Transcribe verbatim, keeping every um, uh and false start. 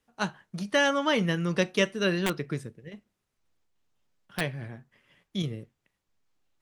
あ、ギターの前に何の楽器やってたでしょうってクイズだったね。はいはいはい。いいね。